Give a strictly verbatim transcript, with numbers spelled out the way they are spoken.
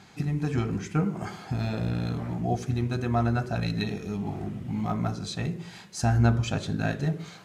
Filmdə görmüşdüm. O filmdə deməli nətər idi, şey, səhnə bu şəkildə idi.